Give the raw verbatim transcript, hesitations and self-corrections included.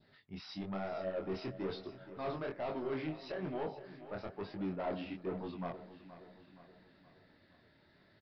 em cima uh, desse texto. Mas o mercado hoje se animou com essa possibilidade de termos uma